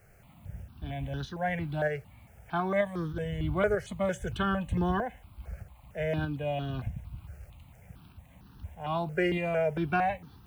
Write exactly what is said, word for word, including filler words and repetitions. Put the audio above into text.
and it's a rainy day. However, the weather's supposed to turn tomorrow, and uh, I'll be uh, be back